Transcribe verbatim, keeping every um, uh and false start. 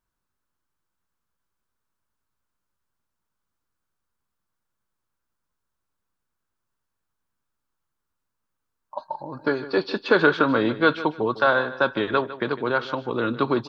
哦，对，这确确实是每一个出国在在别的别的国家生活的人都会